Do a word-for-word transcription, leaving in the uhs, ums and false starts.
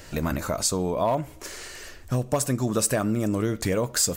människa. Så ja, jag hoppas den goda stämningen når ut till er också.